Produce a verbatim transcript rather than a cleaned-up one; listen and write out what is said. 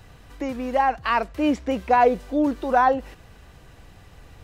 actividad artística y cultural